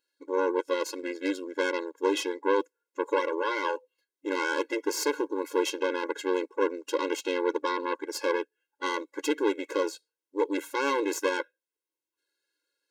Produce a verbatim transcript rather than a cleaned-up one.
uh, with uh, some of these views we've had on inflation and growth for quite a while, you know, I think the cyclical inflation dynamic is really important to understand where the bond market is headed, um, particularly because what we found is that